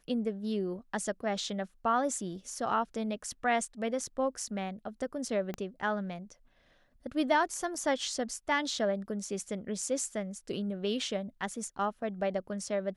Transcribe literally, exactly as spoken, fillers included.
in the view as a question of policy so often expressed by the spokesman of the conservative element, that without some such substantial and consistent resistance to innovation as is offered by the conservative